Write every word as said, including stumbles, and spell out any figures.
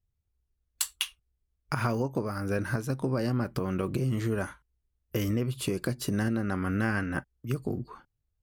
ahabw'okubanza nihaza kubayo amatondo g'enjura eine ebicweka kinaana na munaana by'okugwa.